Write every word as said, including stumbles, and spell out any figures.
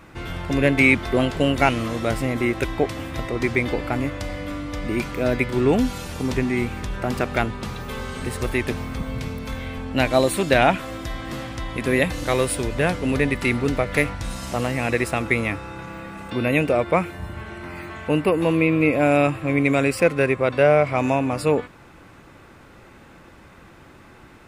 kemudian dipelengkungkan, bahasanya ditekuk atau dibengkokkan ya, di, uh, digulung kemudian ditancapkan. Jadi seperti itu. Nah kalau sudah itu ya, kalau sudah kemudian ditimbun pakai tanah yang ada di sampingnya. Gunanya untuk apa? Untuk memini, uh, meminimalisir daripada hama masuk.